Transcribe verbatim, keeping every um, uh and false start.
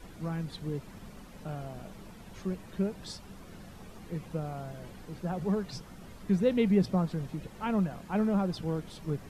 rhymes with uh, Trick Cooks, if uh, if that works, because they may be a sponsor in the future. I don't know. I don't know how this works with